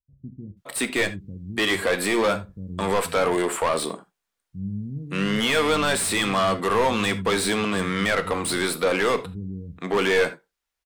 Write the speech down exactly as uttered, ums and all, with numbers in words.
практики переходила во вторую фазу. Невыносимо огромный по земным меркам звездолет, более